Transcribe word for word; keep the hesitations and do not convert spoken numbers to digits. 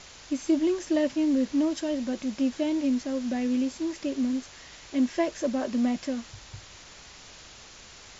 His siblings left him with no choice but to defend himself by releasing statements and facts about the matter.